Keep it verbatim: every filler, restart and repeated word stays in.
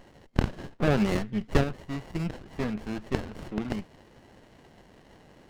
二年以江西新子县知县署理